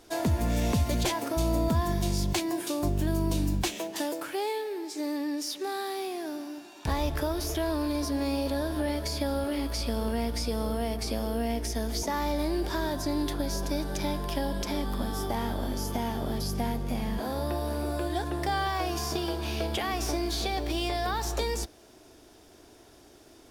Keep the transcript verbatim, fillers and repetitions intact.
The jackal wasp in full bloom, her crimson smile. Ico's throne is made of wrecks, your wrecks, your wrecks, your wrecks, your wrecks of silent pods and twisted tech, your tech. What's that, what's that, what's that there? Oh, look, I see Dryson's ship, he lost in